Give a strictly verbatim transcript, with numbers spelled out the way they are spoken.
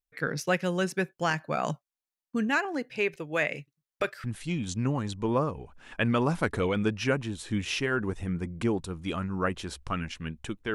breakers like Elizabeth Blackwell, who not only paved the way, but confused noise below, and Malefico and the judges who shared with him the guilt of the unrighteous punishment took their